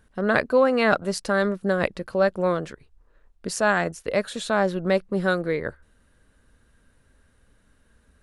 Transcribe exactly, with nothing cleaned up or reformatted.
I'm not going out this time of night to collect laundry. Besides, the exercise would make me hungrier.